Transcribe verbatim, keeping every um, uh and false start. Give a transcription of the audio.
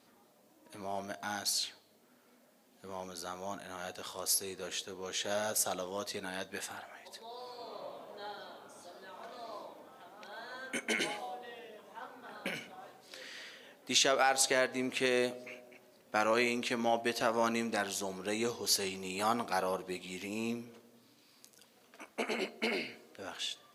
امام عصر امام زمان عنایت خاصه‌ای داشته باشد صلواتی عنایت بفرمایید. دیشب عرض کردیم که برای اینکه ما بتوانیم در زمره حسینیان قرار بگیریم ببخشید